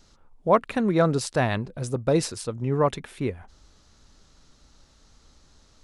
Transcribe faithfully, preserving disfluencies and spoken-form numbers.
What can we understand as the basis of neurotic fear?